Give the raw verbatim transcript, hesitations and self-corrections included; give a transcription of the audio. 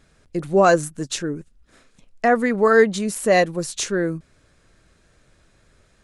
It was the truth. Every word you said was true.